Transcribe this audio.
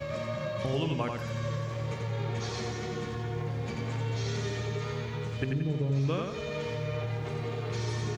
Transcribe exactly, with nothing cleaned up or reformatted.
Oğlum bak. Benim odamda